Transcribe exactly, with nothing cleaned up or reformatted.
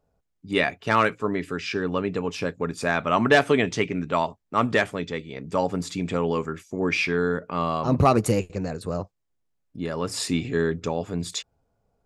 Yeah, count it for me for sure. Let me double check what it's at, but I'm definitely going to take in the Dolphins. I'm definitely taking it. Dolphins team total over for sure. Um, I'm probably taking that as well. Yeah, let's see here. Dolphins team.